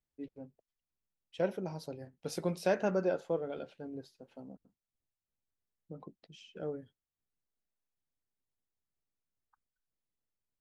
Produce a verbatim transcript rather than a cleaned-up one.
مش عارف اللي حصل يعني، بس كنت ساعتها بادئ اتفرج على الافلام لسه، فما ما كنتش قوي.